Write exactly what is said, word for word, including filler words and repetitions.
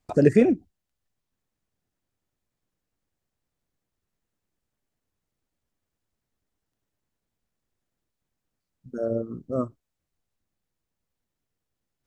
مختلفين. اه. آه.